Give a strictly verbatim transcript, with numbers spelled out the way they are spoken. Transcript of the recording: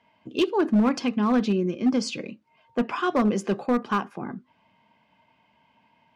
Even with more technology in the industry, the problem is the core platform.